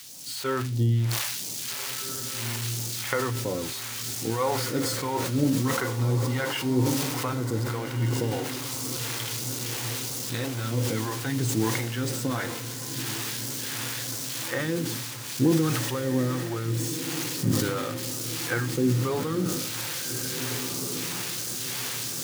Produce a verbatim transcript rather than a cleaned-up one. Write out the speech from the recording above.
serve the header files, or else Xcode won't recognize the actual client that's going to be called. And now everything is working just fine. And we're going to play around with the interface builder.